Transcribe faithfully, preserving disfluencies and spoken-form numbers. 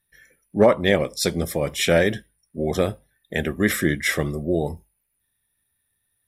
Right now it signified shade, water, and a refuge from the war.